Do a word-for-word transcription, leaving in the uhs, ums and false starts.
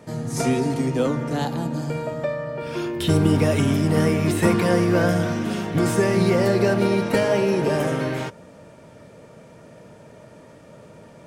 るのかな。君がいない世界は無声映画みたいな